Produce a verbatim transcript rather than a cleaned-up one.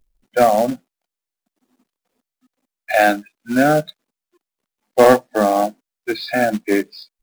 down, and not far from the sand pits.